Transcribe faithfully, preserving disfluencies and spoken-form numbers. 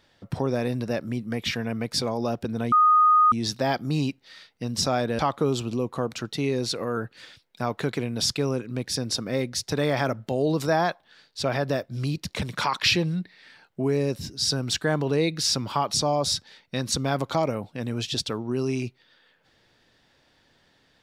pour that into that meat mixture, and I mix it all up, and then I use that meat inside of tacos with low-carb tortillas, or I'll cook it in a skillet and mix in some eggs. Today I had a bowl of that, so I had that meat concoction with some scrambled eggs, some hot sauce, and some avocado, and it was just a really